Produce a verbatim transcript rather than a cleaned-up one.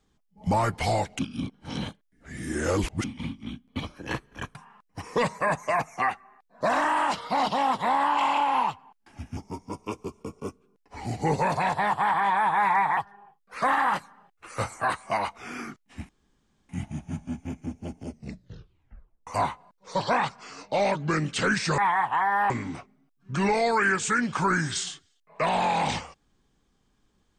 My party. Yes. Augmentation. Glorious increase. Ah.